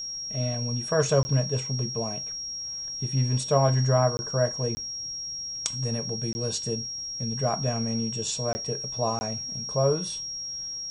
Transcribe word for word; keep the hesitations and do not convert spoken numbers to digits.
And when you first open it, this will be blank. If you've installed your driver correctly, then it will be listed in the drop-down menu. Just select it, apply, and close.